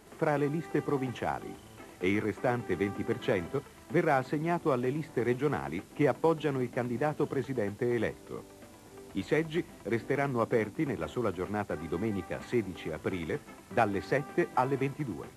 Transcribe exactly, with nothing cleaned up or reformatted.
fra le liste provinciali e il restante venti per cento verrà assegnato alle liste regionali che appoggiano il candidato presidente eletto. I seggi resteranno aperti nella sola giornata di domenica sedici aprile dalle sette alle ventidue.